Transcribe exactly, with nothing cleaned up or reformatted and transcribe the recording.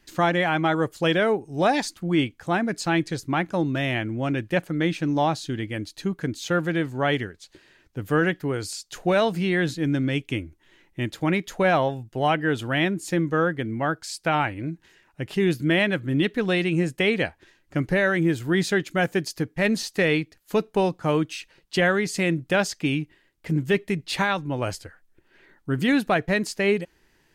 Friday, I'm Ira Flato. Last week, climate scientist Michael Mann won a defamation lawsuit against two conservative writers. The verdict was twelve years in the making. In twenty twelve, bloggers Rand Simberg and Mark Steyn accused Mann of manipulating his data, comparing his research methods to Penn State football coach Jerry Sandusky, convicted child molester. Reviews by Penn State